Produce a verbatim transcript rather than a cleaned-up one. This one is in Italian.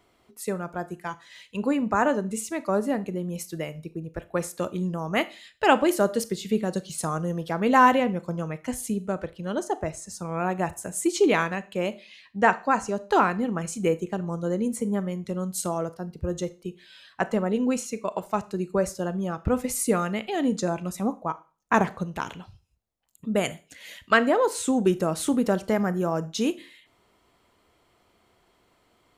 È una pratica in cui imparo tantissime cose anche dai miei studenti, quindi per questo il nome, però poi sotto è specificato chi sono. Io mi chiamo Ilaria, il mio cognome è Cassib, per chi non lo sapesse sono una ragazza siciliana che da quasi otto anni ormai si dedica al mondo dell'insegnamento e non solo, tanti progetti a tema linguistico, ho fatto di questo la mia professione e ogni giorno siamo qua a raccontarlo. Bene, ma andiamo subito, subito al tema di oggi.